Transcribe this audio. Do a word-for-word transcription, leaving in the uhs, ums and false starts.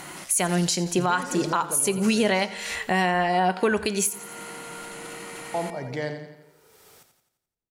siano incentivati a seguire eh, quello che gli